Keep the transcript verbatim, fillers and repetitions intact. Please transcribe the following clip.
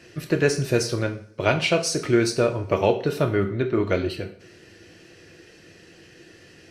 Kämpfte dessen Festungen, brandschatzte Klöster und beraubte vermögende Bürgerliche.